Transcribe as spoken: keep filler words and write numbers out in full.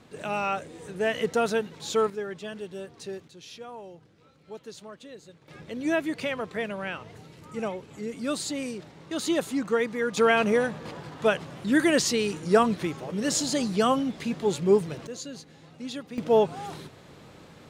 uh, that it doesn't serve their agenda to, to, to show what this march is. And, and you have your camera pan around. You know, you'll see, you'll see a few graybeards around here, but you're going to see young people. I mean, this is a young people's movement. This is, these are people